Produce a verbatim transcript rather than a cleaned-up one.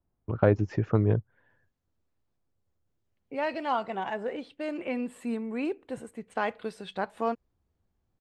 ein Reiseziel von mir. Ja, genau, genau. Also ich bin in Siem Reap, das ist die zweitgrößte Stadt von